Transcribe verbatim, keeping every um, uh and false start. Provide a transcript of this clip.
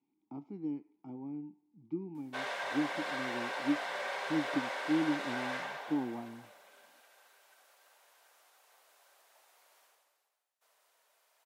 After that, I want do my graphic novel, which has been trailing around for a while.